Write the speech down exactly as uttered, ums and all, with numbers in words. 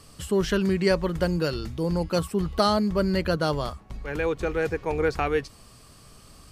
Social media पर दंगल, दोनों का सुल्तान बनने का दावा। पहले वो चल रहे थे कांग्रेस आवे